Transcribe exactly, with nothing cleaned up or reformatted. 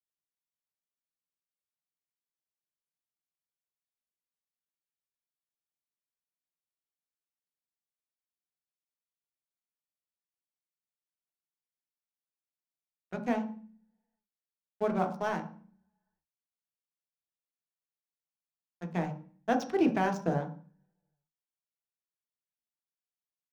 Okay. What about flat? Okay. That's pretty fast, though.